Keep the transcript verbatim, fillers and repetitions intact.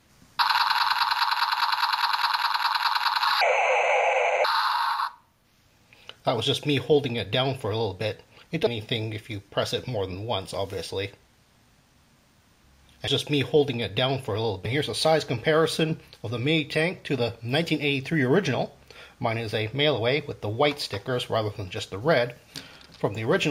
That was just me holding it down for a little bit. It doesn't do anything if you press it more than once, obviously. It's just me holding it down for a little bit. Here's a size comparison of the mini tank to the nineteen eighty-three original. Mine is a mail away with the white stickers rather than just the red. From the original